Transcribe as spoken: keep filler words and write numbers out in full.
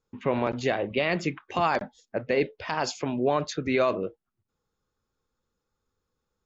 from a gigantic pipe that they passed from one to the other.